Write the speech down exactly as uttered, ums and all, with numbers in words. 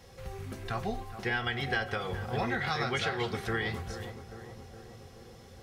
Double? Damn, I need that though. I wonder how I wish I rolled a three.